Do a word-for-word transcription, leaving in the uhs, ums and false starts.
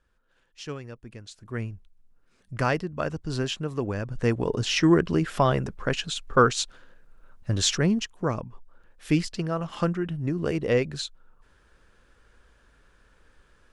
showing up against the grain. Guided by the position of the web, they will assuredly find the precious purse, and a strange grub, feasting on a hundred new-laid eggs,